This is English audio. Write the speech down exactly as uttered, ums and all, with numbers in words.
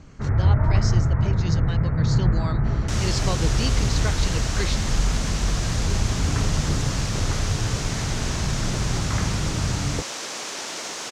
God presses, the pages of my book are still warm. It is called The Deconstruction of Christian.